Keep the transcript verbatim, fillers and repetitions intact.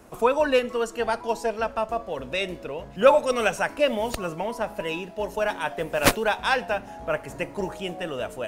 A fuego lento es que va a cocer la papa por dentro. Luego cuando la saquemos, las vamos a freír por fuera a temperatura alta para que esté crujiente lo de afuera.